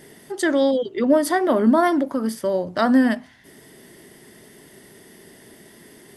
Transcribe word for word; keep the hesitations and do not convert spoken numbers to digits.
첫 번째로 영원히 살면 얼마나 행복하겠어. 나는